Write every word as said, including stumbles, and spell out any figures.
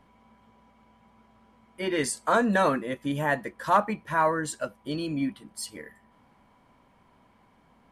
It is unknown if he had the copied powers of any mutants here.